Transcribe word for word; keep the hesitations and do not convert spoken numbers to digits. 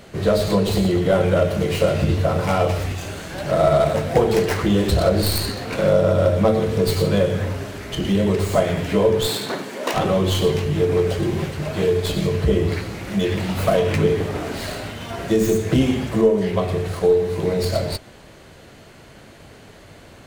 We just launched in Uganda to make sure that we can have uh, project creators, uh, marketplace for them to be able to find jobs and also be able to, to get you know, paid in a dignified way. There's a big growing market for influencers.